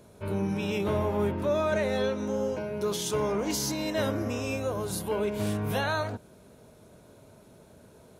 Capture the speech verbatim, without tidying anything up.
Conmigo voy por el mundo solo y sin amigos voy dando